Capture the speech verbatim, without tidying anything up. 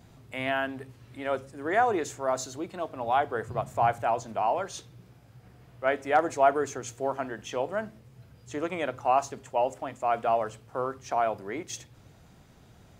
And you know, the reality is for us is we can open a library for about five thousand dollars. Right? The average library serves four hundred children. So you're looking at a cost of twelve point five dollars per child reached.